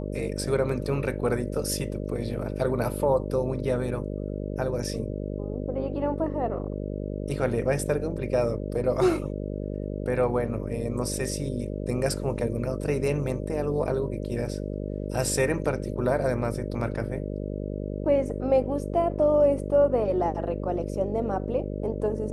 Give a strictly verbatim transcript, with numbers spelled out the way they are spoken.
eh, seguramente un recuerdito sí te puedes llevar. Alguna foto, un llavero, algo así. Pero yo quiero un pájaro. Híjole, va a estar complicado, pero, pero bueno, eh, no sé si tengas como que alguna otra idea en mente, algo, algo que quieras hacer en particular, además de tomar café. Pues me gusta todo esto de la recolección de maple, entonces